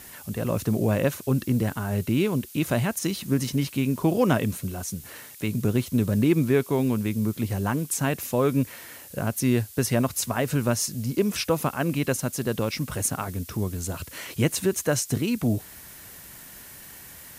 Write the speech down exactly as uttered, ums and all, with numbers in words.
Und der läuft im O R F und in der A R D. Und Eva Herzig will sich nicht gegen Corona impfen lassen. Wegen Berichten über Nebenwirkungen und wegen möglicher Langzeitfolgen. Da hat sie bisher noch Zweifel, was die Impfstoffe angeht. Das hat sie der Deutschen Presseagentur gesagt. Jetzt wird das Drehbuch